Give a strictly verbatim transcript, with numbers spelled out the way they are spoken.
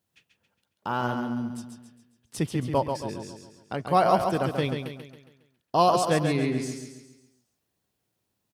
and ticking boxes. And quite often I think arts venues